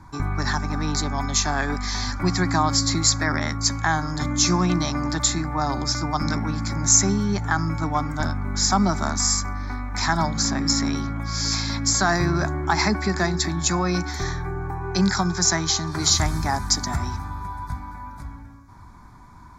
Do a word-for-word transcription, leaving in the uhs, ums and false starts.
with having a medium on the show with regards to spirit and joining the two worlds, the one that we can see and the one that some of us can also see. So I hope you're going to enjoy In Conversation with Shane Gadd today.